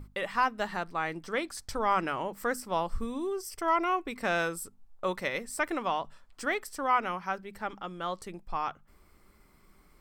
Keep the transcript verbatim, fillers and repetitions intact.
it had the headline, Drake's Toronto. First of all, who's Toronto? Because, okay. Second of all, Drake's Toronto has become a melting pot.